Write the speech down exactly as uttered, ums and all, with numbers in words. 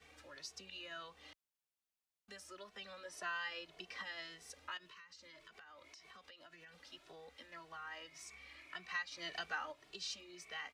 for the studio. This little thing on the side because I'm passionate about helping other young people in their lives. I'm passionate about issues that